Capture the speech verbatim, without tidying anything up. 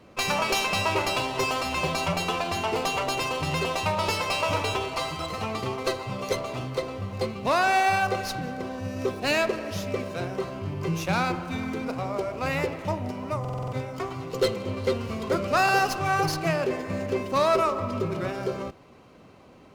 Shot through the heartland cold on. Her clothes were scattered and thought on the ground.